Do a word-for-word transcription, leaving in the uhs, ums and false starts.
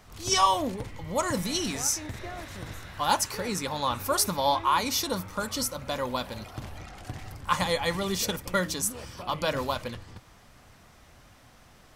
Yo! What are these? Oh, that's crazy. Hold on. First of all, I should have purchased a better weapon. I, I really should have purchased a better weapon.